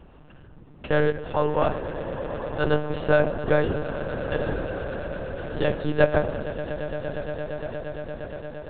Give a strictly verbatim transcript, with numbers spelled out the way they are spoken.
carrot halva, and then